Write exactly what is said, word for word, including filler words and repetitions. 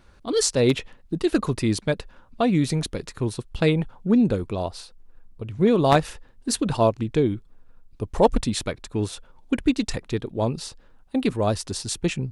On this stage, the difficulty is met by using spectacles of plain window glass, but in real life this would hardly do. The property spectacles would be detected at once and give rise to suspicion.